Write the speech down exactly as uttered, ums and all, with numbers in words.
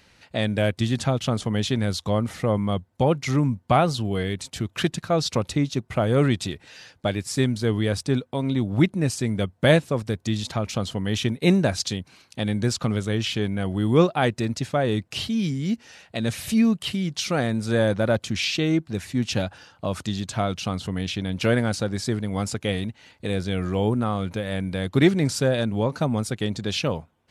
And uh, digital transformation has gone from a boardroom buzzword to critical strategic priority. But it seems that we are still only witnessing the birth of the digital transformation industry. And in this conversation, uh, we will identify a key and a few key trends uh, that are to shape the future of digital transformation. And joining us uh, this evening once again, it is uh, Ronald. And uh, good evening, sir, and welcome once again to the show.